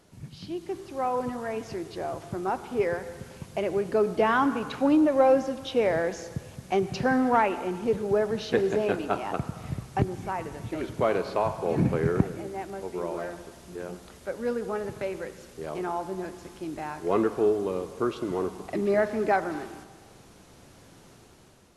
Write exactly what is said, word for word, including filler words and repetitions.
She could throw an eraser, Joe, from up here, and it would go down between the rows of chairs and turn right and hit whoever she was aiming at on the side of the face. She was quite a softball player. And that must overall be where, yeah. But really one of the favorites yeah. in all the notes that came back. Wonderful uh, person, wonderful teacher. American government.